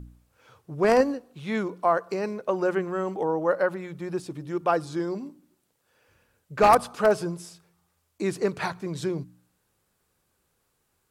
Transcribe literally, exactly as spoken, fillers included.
When you are in a living room or wherever you do this, if you do it by Zoom, God's presence is impacting Zoom.